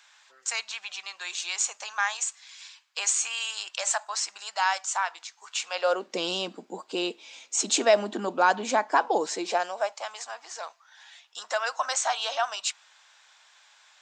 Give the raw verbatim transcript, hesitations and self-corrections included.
Você dividindo em dois dias, você tem mais esse, essa possibilidade, sabe? De curtir melhor o tempo, porque se tiver muito nublado, já acabou. Você já não vai ter a mesma visão. Então, eu começaria realmente